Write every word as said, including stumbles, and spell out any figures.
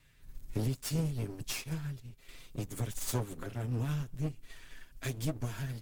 Летели, мчали, и дворцов громады огибали.